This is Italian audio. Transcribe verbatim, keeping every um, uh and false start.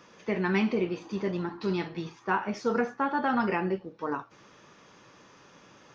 esternamente rivestita di mattoni a vista e sovrastata da una grande cupola.